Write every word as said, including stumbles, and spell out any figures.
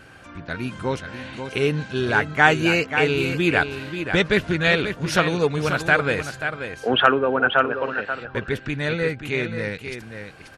Hospitalicos en la calle Elvira. Pepe Espinel, un saludo, muy buenas tardes. Un saludo, buenas tardes, Jorge. Pepe Espinel, que